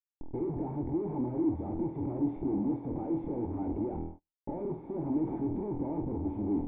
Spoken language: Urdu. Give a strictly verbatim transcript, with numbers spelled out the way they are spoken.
ایک گاہک نے ہماری ذاتی سفارش کے لیے ستائش کا اظہار کیا اور اس سے ہمیں فطری طور پر خوشی ہوئی۔